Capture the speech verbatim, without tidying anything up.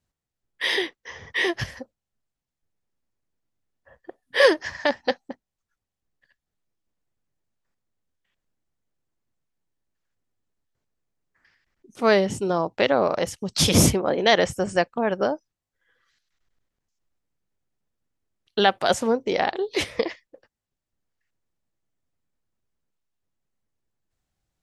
Pues no, pero es muchísimo dinero, ¿estás de acuerdo? La paz mundial.